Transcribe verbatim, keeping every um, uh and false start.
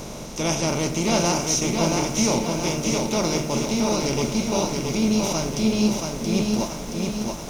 Tras la retirada, se convirtió en director deportivo del equipo Vini Fantini Nippo.